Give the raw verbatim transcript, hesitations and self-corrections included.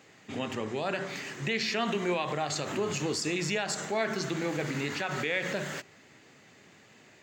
encontro agora, deixando o meu abraço a todos vocês e as portas do meu gabinete abertas